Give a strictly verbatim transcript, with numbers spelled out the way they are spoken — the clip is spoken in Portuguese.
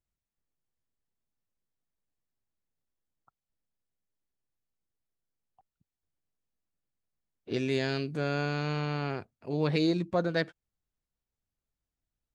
Ele anda. O rei ele pode andar.